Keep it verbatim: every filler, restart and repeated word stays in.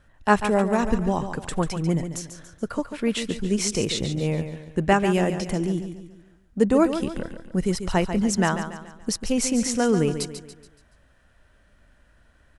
After a rapid walk of twenty minutes, Lecoq reached the police station near the Barrière d'Italie. The doorkeeper, with his pipe in his mouth, was pacing slowly to